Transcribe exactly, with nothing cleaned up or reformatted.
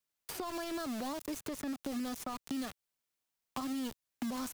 समयमा bus station पुग्न सकिन अनि बस